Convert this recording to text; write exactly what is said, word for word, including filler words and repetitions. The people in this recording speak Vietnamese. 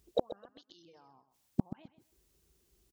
quá bị uh, bó hẹp.